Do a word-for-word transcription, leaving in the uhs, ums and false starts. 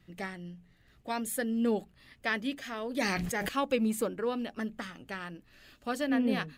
กันความสนุกการที่เขาอยากจะเข้าไปมีส่วนร่วมเนี่ยมันต่างกันเพราะฉะนั้นเนี่ย